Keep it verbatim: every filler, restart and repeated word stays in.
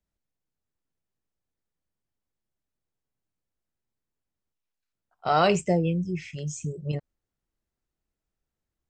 Ay, está bien difícil. Mira,